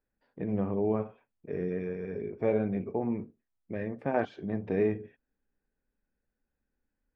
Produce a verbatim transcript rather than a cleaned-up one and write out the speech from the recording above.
ان هو آه، فعلا الام ما ينفعش ان انت ايه.